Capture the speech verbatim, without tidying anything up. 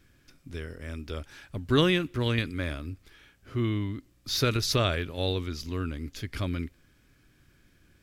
there. And uh, a brilliant, brilliant man who set aside all of his learning to come and